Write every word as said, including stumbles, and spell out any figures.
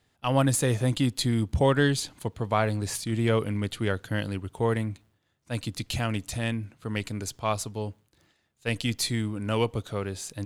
I want to say thank you to Porters for providing the studio in which we are currently recording. Thank you to County ten for making this possible. Thank you to Noah Pakotis and